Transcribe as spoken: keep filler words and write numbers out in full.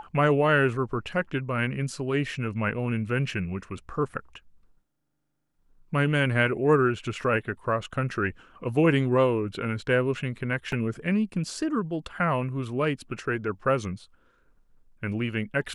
My wires were protected by an insulation of my own invention, which was perfect. My men had orders to strike across country, avoiding roads and establishing connection with any considerable town whose lights betrayed their presence, and leaving